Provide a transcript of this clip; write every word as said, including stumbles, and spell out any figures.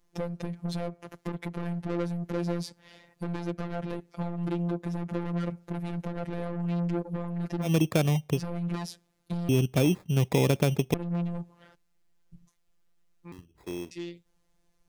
O sea, porque por ejemplo las empresas, en vez de pagarle a un gringo que sabe programar, prefieren pagarle a un indio o a un latinoamericano que sabe inglés, y el país no cobra tanto por el mínimo. Sí.